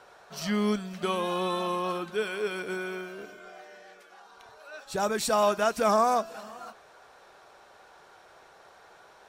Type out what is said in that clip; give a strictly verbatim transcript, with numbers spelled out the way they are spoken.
جون داده. شب شهادت ها